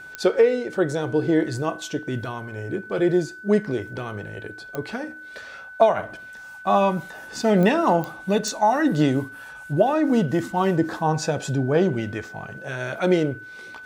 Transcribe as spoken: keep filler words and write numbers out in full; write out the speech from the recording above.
So A, for example, here is not strictly dominated, but it is weakly dominated, okay? All right, um, so now let's argue why we define the concepts the way we define. Uh, I mean,